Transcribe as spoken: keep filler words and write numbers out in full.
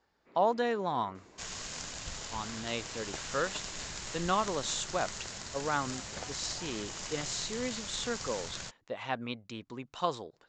All day long, on May thirty-first, the Nautilus swept around the sea in a series of circles that had me deeply puzzled.